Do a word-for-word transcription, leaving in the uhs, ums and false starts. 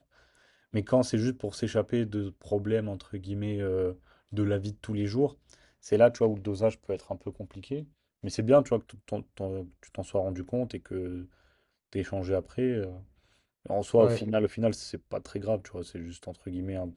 Mais quand c'est juste pour s'échapper de problèmes, entre guillemets, euh, de la vie de tous les jours, c'est là, tu vois, où le dosage peut être un peu compliqué. Mais c'est bien, tu vois, que tu t'en t'en- tu t'en sois rendu compte et que tu échangé après. euh. En soi, au Ouais. final, au final, c'est pas très grave, tu vois, c'est juste, entre guillemets, un